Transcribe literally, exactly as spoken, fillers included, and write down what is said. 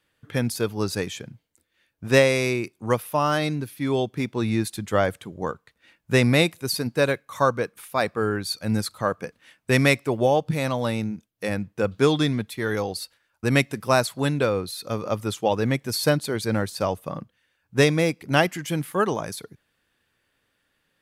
European civilization. They refine the fuel people use to drive to work. They make the synthetic carpet fibers in this carpet. They make the wall paneling and the building materials. They make the glass windows of, of this wall. They make the sensors in our cell phone. They make nitrogen fertilizer.